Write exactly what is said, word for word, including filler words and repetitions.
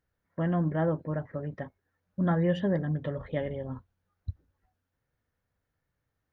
Fue nombrado por Afrodita, una diosa de la mitología griega.